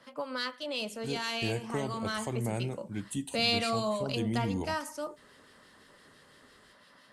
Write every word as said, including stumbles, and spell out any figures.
con máquina y eso Je- ya Et es accorde algo à más Trollman específico. le titre de Pero champion des en tal mini-lourds. caso,